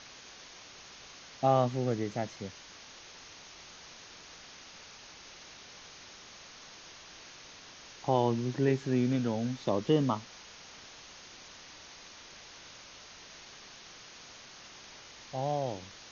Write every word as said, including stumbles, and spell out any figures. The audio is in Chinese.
啊，复活节假期。哦，就是类似于那种小镇嘛。哦，